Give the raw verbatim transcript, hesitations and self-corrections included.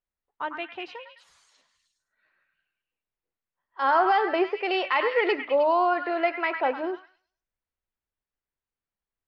on vacations? Uh, well, basically, I didn't really go to like my cousins'